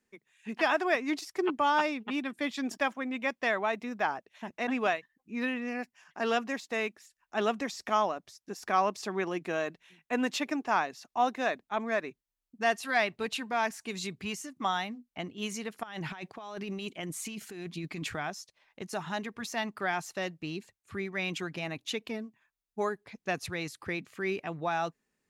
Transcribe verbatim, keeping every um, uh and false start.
Yeah, other way, you're just gonna buy meat and fish and stuff when you get there. Why do that? Anyway, you, I love their steaks. I love their scallops. The scallops are really good. And the chicken thighs, all good. I'm ready. That's right. ButcherBox gives you peace of mind and easy to find high quality meat and seafood you can trust. It's one hundred percent grass-fed beef, free-range organic chicken, pork that's raised crate-free, and wild